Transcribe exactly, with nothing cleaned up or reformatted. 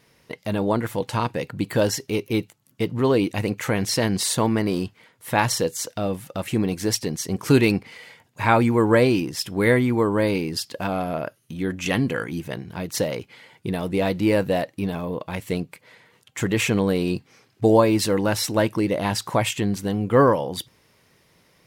and a wonderful topic because it, it, it really, I think, transcends so many facets of, of human existence, including how you were raised, where you were raised, uh, your gender even, I'd say. You know, the idea that, you know, I think traditionally boys are less likely to ask questions than girls.